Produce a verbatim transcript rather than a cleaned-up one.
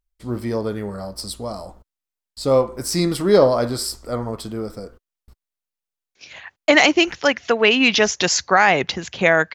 revealed anywhere else as well. So it seems real. I just, I don't know what to do with it. And I think like the way you just described his character